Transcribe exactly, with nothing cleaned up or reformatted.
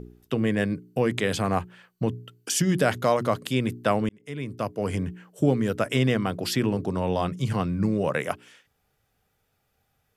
onnistuminen oikea sana, mutta syytä ehkä alkaa kiinnittää omiin elintapoihin huomiota enemmän kuin silloin, kun ollaan ihan nuoria.